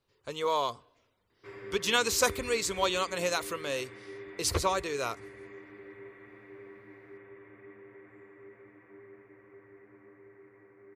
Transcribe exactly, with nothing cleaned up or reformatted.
And you are. But do you know the second reason why you're not going to hear that from me is because I do that.